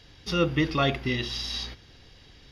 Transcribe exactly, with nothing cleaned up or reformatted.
It's a bit like this.